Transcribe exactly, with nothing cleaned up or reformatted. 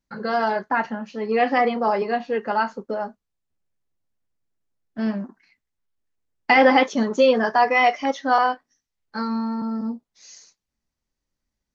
两个大城市，一个是爱丁堡，一个是格拉斯哥。嗯，挨得还挺近的，大概开车，嗯，